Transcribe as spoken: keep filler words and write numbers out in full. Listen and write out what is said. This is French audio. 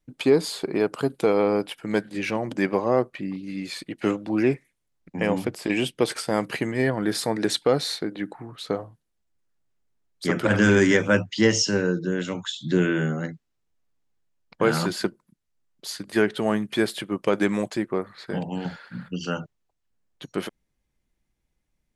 Une pièce et après t'as, tu peux mettre des jambes, des bras, puis ils, ils peuvent bouger. Et en Mhm. fait, c'est juste parce que c'est imprimé en laissant de l'espace et du coup, ça, Il n'y ça a peut pas de, bouger. il y a pas de pièce euh, de jonction de. Ouais. Ouais, c'est, Ah, c'est, c'est directement une pièce, tu peux pas démonter, quoi. C'est, mhm. C'est ça. tu peux